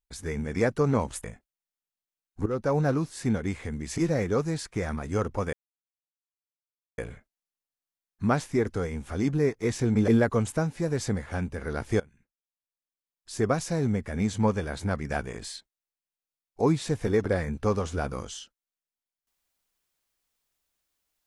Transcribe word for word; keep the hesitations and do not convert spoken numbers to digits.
De inmediato, no obstante, brota una luz sin origen visible a Herodes que a mayor poder. Más cierto e infalible es el milagro en la constancia de semejante relación. Se basa el mecanismo de las Navidades. Hoy se celebra en todos lados.